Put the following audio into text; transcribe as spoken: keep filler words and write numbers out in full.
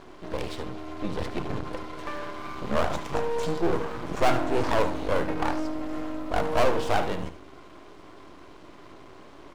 北神比较基本的。那经过 Frankly Howard Mass, but all of a sudden